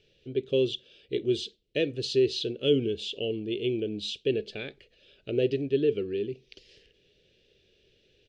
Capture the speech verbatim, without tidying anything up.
because it was emphasis and onus on the England spin attack, and they didn't deliver really.